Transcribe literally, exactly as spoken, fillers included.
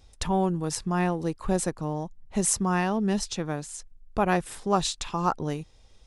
tone was mildly quizzical, his smile mischievous, but I flushed hotly.